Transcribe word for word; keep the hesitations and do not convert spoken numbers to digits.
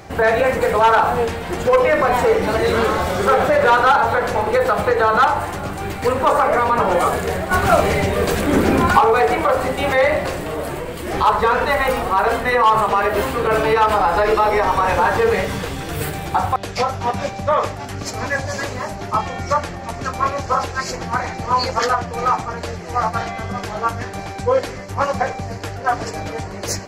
Variant के द्वारा छोटे बच्चे सबसे ज्यादा अफेक्ट होंगे, सबसे ज्यादा उनको संक्रमण होगा। और वैसी परिस्थिति में आप जानते हैं कि भारत में और हमारे डिस्ट्रिक्ट में या हजारीबाग या हमारे राज्य में कोई